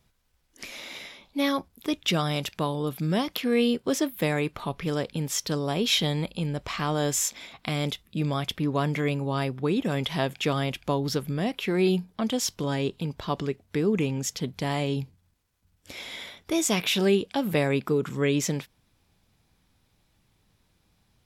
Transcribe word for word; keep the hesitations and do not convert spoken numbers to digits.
Now, the giant bowl of Mercury was a very popular installation in the palace, and you might be wondering why we don't have giant bowls of Mercury on display in public buildings today. There's actually a very good reason.